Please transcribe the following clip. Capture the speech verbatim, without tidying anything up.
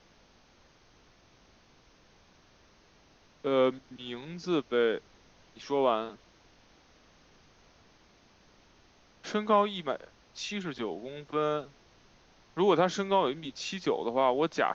呃，名字呗，你说完。身高一百七十九公分，如果他身高有一米七九的话，我假